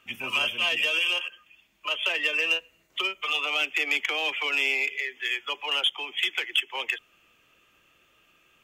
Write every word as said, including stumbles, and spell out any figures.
Ma sai, gli allenatori vanno davanti ai microfoni e dopo una sconfitta che ci può anche